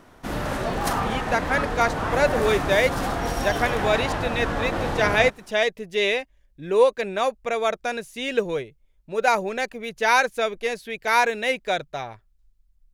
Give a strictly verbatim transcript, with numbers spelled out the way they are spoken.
ई तखन कष्टप्रद होइत अछि जखन वरिष्ठ नेतृत्व चाहैत छथि जे लोक नवप्रवर्तनशील होय मुदा हुनक विचारसभकेँ स्वीकार नहि करताह।